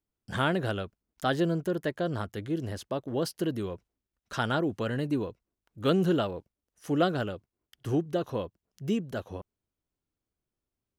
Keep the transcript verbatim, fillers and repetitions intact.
न्हाण घालप, ताजेनंतर तेका न्हातकीर न्हेंसपाक वस्त्र दिवप, खानार उपरणें दिवप, गंध लावप, फुलां घालप, धूप दाखोवप, दीप दाखोवप.